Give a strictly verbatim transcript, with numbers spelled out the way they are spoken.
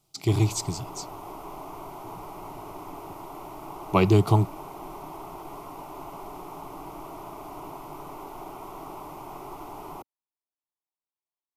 Gerichtsgesetz. Bei der Kon